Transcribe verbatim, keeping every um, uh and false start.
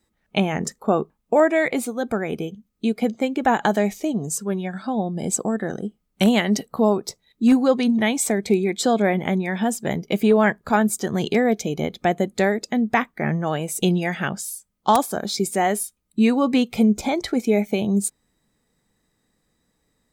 And, quote, order is liberating. You can think about other things when your home is orderly. And, quote, you will be nicer to your children and your husband if you aren't constantly irritated by the dirt and background noise in your house. Also, she says, you will be content with your things